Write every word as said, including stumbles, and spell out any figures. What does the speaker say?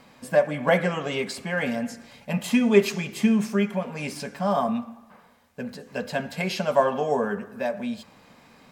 that we regularly experience and to which we too frequently succumb, the, the temptation of our Lord that we